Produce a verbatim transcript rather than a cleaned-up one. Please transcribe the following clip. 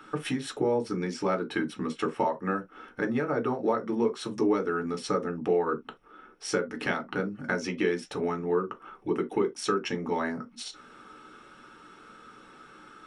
There are few squalls in these latitudes, Mister Faulkner, and yet I don't like the looks of the weather in the southern board, said the captain, as he gazed to windward with a quick searching glance.